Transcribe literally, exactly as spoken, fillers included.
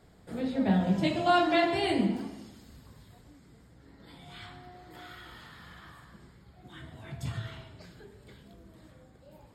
Where's your belly? Take a long breath in.